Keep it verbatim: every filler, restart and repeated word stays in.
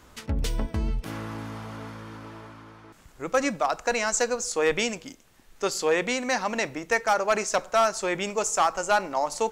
रूपा जी, बात करें यहां से अगर सोयाबीन की, तो सोयाबीन में हमने बीते कारोबारी सप्ताह सोयाबीन को सात हजार नौ सौ